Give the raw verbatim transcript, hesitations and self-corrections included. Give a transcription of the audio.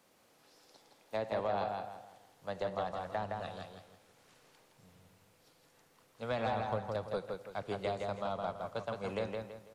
แล้วแต่ว่ามันจะมาทางด้านไหนในเวลาคนจะฝึกอภิญญาสมาบัติก็ต้องมีเรื่อง